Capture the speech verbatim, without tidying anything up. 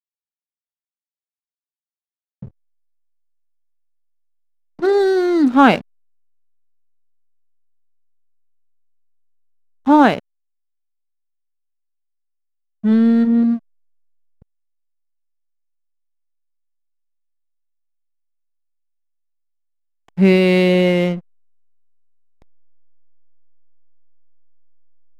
うんうん、はい。はい。ふーん。へえ。